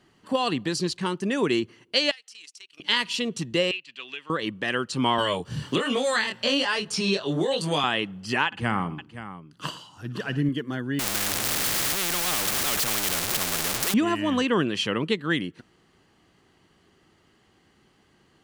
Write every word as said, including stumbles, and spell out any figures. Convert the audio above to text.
Quality business continuity, A I T is taking action today to deliver a better tomorrow. Learn more at A I T worldwide dot com. Oh, I didn't get my read. Well, you don't know. No, telling you that. Telling you, you have yeah. one later in the show. Don't get greedy.